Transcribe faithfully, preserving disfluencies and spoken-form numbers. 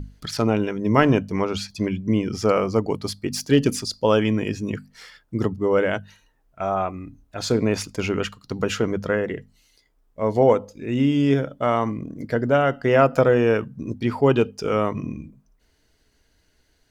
персональное внимание, ты можешь с этими людьми за, за год успеть встретиться с половиной из них, грубо говоря, а, особенно если ты живешь в какой-то большой метроэрии. Вот, и а, когда креаторы приходят а,